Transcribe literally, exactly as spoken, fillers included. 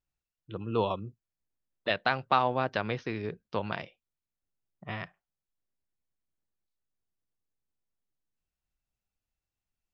หลวม ๆ แต่ตั้งเป้าว่าจะไม่ซื้อตัวใหม่ อา